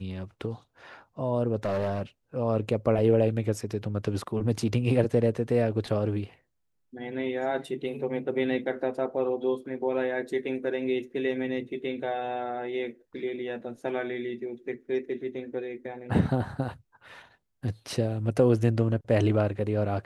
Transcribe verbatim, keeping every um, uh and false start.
है अब तो। और बताओ यार, और क्या पढ़ाई वढ़ाई में कैसे थे तुम? मतलब स्कूल में चीटिंग ही करते रहते थे या कुछ और भी? नहीं नहीं यार, चीटिंग तो मैं कभी नहीं करता था, पर वो दोस्त ने बोला यार चीटिंग करेंगे, इसके लिए मैंने चीटिंग का ये ले लिया था, सलाह ले ली थी उससे, कैसे चीटिंग करे क्या नहीं। अच्छा, मतलब उस दिन तुमने पहली बार करी और